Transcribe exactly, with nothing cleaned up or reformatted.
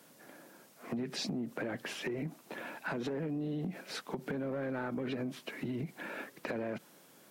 vnitřní praxi a zelní skupinové náboženství, které